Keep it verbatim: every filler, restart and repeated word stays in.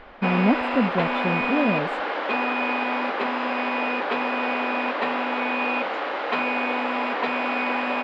My next objection is